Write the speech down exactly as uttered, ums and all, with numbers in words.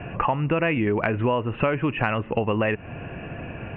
com dot A U, as well as the social channels for all the latest